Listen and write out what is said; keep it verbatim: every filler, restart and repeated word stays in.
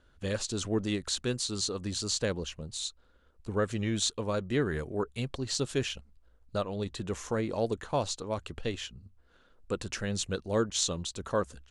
Vast as were the expenses of these establishments, the revenues of Iberia were amply sufficient not only to defray all the cost of occupation, but to transmit large sums to Carthage.